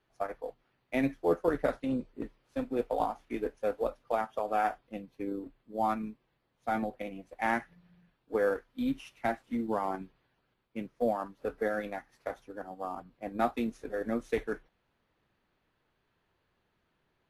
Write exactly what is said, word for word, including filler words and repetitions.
cycle. And exploratory testing is simply a philosophy that says let's collapse all that into one simultaneous act where each test you run informs the very next test you're going to run, and nothing, there are no sacred